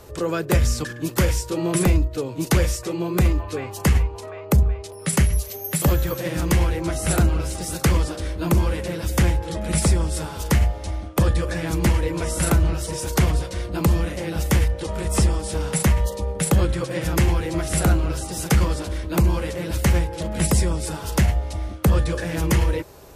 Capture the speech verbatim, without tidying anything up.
Prova adesso, in questo momento, in questo momento. Odio e amore mai saranno la stessa cosa. L'amore e l'affetto preziosa. Odio e amore mai saranno la stessa cosa. L'amore e l'affetto preziosa. Odio e amore mai saranno la stessa cosa. L'amore e l'affetto preziosa. Odio e amore.